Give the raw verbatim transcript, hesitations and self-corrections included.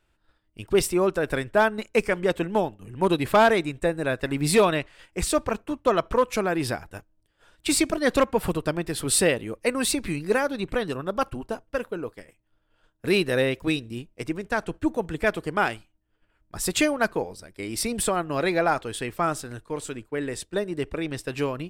In questi oltre trenta anni è cambiato il mondo, il modo di fare e di intendere la televisione e soprattutto l'approccio alla risata. Ci si prende troppo fottutamente sul serio e non si è più in grado di prendere una battuta per quello che è. Ridere, quindi, è diventato più complicato che mai. Ma se c'è una cosa che i Simpson hanno regalato ai suoi fans nel corso di quelle splendide prime stagioni,